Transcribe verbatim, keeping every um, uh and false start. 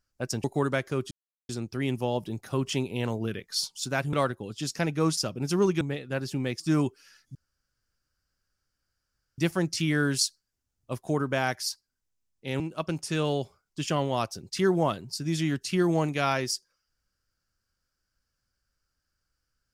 That's in four quarterback coaches and three involved in coaching analytics. So that article, it just kind of goes up, and it's a really good, ma- that is who makes do different tiers of quarterbacks and up until Deshaun Watson, tier one. So these are your tier one guys.